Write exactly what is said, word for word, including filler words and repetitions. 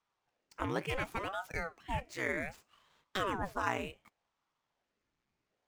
I'm looking at some of your pictures, and I was like,